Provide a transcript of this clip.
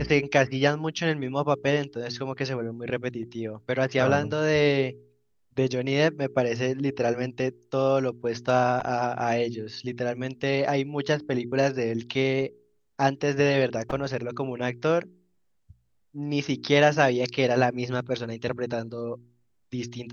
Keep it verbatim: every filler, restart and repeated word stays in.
se encasillan mucho en el mismo papel, entonces como que se vuelve muy repetitivo. Pero así Claro. hablando de, de Johnny Depp, me parece literalmente todo lo opuesto a, a, a ellos. Literalmente hay muchas películas de él que antes de de verdad conocerlo como un actor, ni siquiera sabía que era la misma persona interpretando distintas